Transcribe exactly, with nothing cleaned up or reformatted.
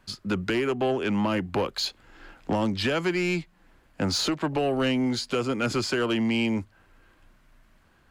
debatable in my books. Longevity and Super Bowl rings doesn't necessarily mean